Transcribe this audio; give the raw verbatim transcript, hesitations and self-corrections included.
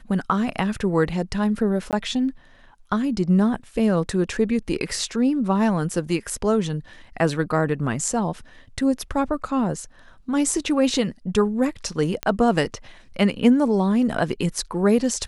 When I afterward had time for reflection, I did not fail to attribute the extreme violence of the explosion, as regarded myself, to its proper cause, my situation directly above it, and in the line of its greatest